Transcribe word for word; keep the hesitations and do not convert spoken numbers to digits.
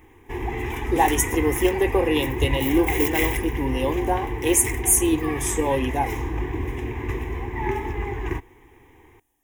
La distribución de corriente en el loop de una longitud de onda es sinusoidal.